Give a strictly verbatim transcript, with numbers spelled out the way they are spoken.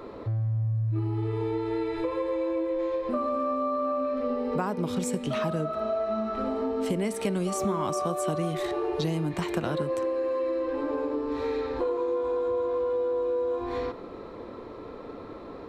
بعد ما خلصت الحرب في ناس كانوا يسمعوا أصوات صريخ جاية من تحت الأرض.